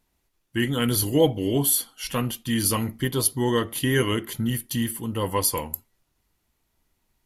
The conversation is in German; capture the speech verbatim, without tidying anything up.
Wegen eines Rohrbruchs stand die Sankt Petersburger Kehre knietief unter Wasser.